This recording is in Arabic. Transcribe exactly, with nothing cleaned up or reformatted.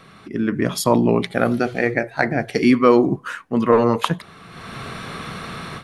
اللي بيحصل له والكلام ده، فهي كانت حاجة كئيبة و- ودراما بشكل